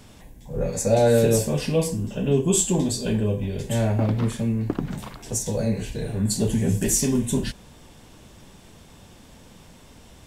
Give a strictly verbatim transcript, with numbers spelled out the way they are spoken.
Oder was war das? Ist verschlossen. Eine Rüstung ist eingraviert. Ja, habe ich mich schon fast drauf eingestellt. Und es ist natürlich ein bisschen Munition.